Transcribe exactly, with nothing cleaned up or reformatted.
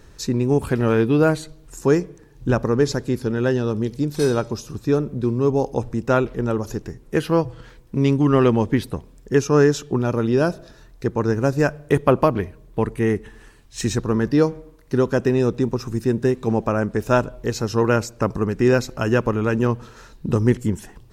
sin ningún género de dudas, fue la promesa que hizo en el año dos mil quince de la construcción de un nuevo hospital en Albacete. Eso ninguno lo hemos visto. Eso es una realidad que, por desgracia, es palpable, porque si se prometió, creo que ha tenido tiempo suficiente como para empezar esas obras tan prometidas allá por el año dos mil quince.